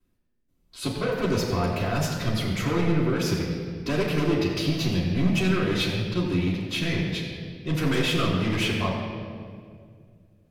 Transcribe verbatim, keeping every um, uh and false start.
Support for this podcast comes from Troy University, dedicated to teaching a new generation to lead change. Information on leadership op-